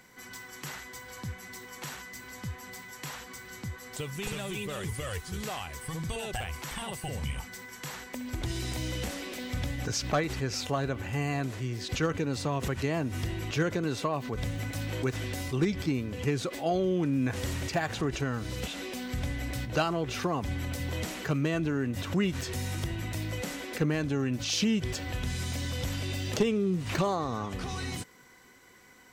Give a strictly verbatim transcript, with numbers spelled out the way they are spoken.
to Vino Veritas, live from Burbank, California. Despite his sleight of hand, he's jerking us off again. Jerking us off with, with leaking his own tax returns. Donald Trump, Commander-in-Tweet, Commander-in-Cheat, King Kong.